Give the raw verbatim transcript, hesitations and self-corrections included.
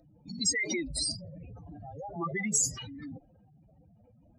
fifty seconds. Mabilis.